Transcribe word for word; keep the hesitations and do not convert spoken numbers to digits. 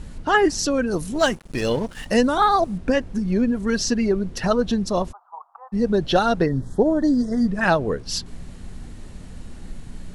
I sort of like Bill, and I'll bet the University of Intelligence office will get him a job in forty-eight hours.